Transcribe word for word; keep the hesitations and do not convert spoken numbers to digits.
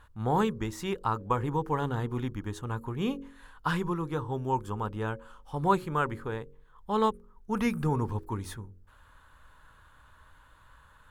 মই বেছি আগবাঢ়িব পৰা নাই বুলি বিবেচনা কৰি আহিবলগীয়া হোমৱৰ্ক জমা দিয়াৰ সময়সীমাৰ বিষয়ে অলপ উদ্বিগ্ন অনুভৱ কৰিছোঁ।